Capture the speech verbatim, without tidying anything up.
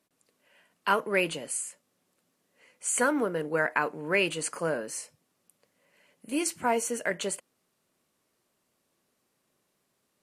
Outrageous. Some women wear outrageous clothes. These prices are just